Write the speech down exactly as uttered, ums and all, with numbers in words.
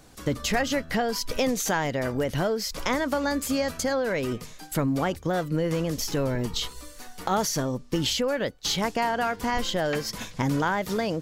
The Treasure Coast Insider with host Anna Valencia Tillery from White Glove Moving and Storage. Also, be sure to check out our past shows and live links